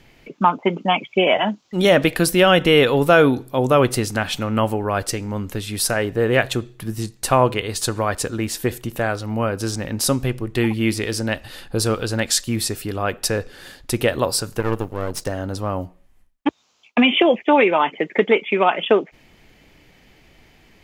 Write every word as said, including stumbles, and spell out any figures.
months into next year. Yeah, because the idea, although although it is National Novel Writing Month, as you say, the, the actual the target is to write at least fifty thousand words, isn't it? And some people do use it as an as a, as an excuse, if you like, to to get lots of their other words down as well. I mean, short story writers could literally write a short